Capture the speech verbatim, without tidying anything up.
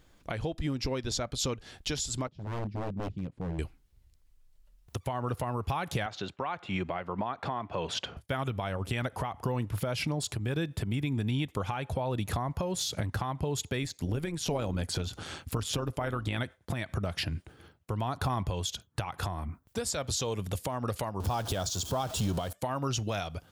I hope you enjoyed this episode just as much as I enjoyed making it for you. The Farmer to Farmer podcast is brought to you by Vermont Compost, founded by organic crop growing professionals committed to meeting the need for high quality composts and compost-based living soil mixes for certified organic plant production. vermont compost dot com. This episode of the Farmer to Farmer podcast is brought to you by Farmers Web,